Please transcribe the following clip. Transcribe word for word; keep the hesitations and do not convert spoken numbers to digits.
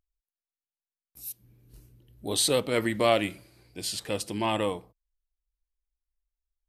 What's up, everybody? This is Customato.